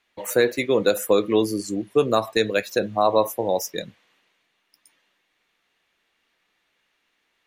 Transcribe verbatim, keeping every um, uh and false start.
sorgfältige und erfolglose Suche nach dem Rechteinhaber vorausgehen.